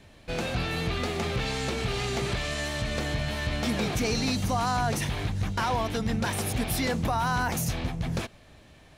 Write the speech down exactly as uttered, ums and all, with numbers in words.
Give me daily vlogs, I want them in my subscription box.